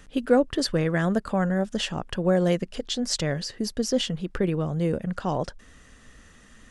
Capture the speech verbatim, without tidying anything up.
He groped his way round the corner of the shop to where lay the kitchen stairs, whose position he pretty well knew, and called.